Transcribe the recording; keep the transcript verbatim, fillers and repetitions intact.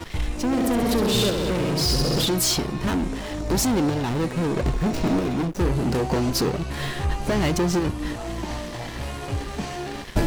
其实在做设备的时候之前，他们不是你们来的客人，你们已经做很多工作了。再来就是